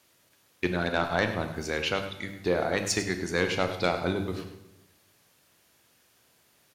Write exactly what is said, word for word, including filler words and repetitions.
In einer Einbahngesellschaft übt der einzige Gesellschafter alle Bef